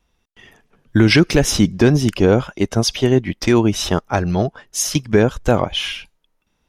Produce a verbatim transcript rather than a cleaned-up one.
Le jeu classique d'Unzicker est inspiré du théoricien allemand Siegbert Tarrasch.